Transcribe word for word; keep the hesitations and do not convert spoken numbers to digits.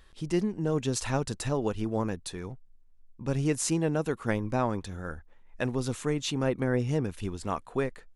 He didn't know just how to tell what he wanted to, but he had seen another crane bowing to her, and was afraid she might marry him if he was not quick.